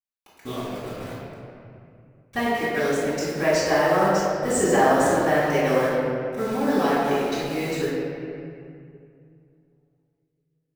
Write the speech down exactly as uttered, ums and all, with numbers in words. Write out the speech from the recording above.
Thank you for listening to Fresh Dialogues. This is Alison Van Dingelen. For more lively interviews with